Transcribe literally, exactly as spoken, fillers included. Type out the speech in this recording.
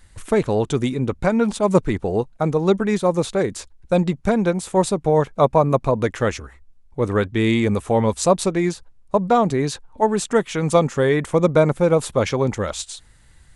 fatal to the independence of the people and the liberties of the states, than dependence for support upon the public treasury, whether it be in the form of subsidies, of bounties, or restrictions on trade for the benefit of special interests.